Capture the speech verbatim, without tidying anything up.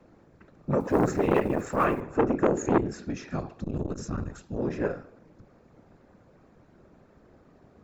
More closely amplifying vertical fields which help to lower sun exposure.